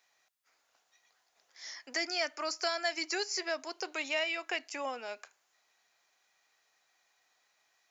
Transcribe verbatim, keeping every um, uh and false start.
Да нет, просто она ведет себя, будто бы я ее котенок.